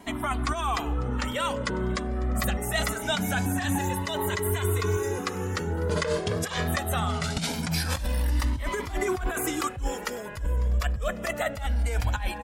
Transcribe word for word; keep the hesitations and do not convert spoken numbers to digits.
Frank Rowe. Yo, success is not success if it's not successing. Turns it on. Everybody wanna see you do good, but not better than them. I